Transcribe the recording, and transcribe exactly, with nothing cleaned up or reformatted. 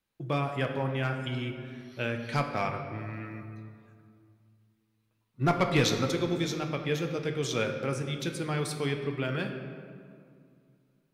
Kuba, Japonia i Katar. Na papierze. Dlaczego mówię, że na papierze? Dlatego, że Brazylijczycy mają swoje problemy,